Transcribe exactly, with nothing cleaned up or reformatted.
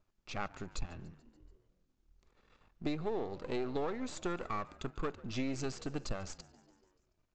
Chapter ten. Behold, a lawyer stood up to put Jesus to the test.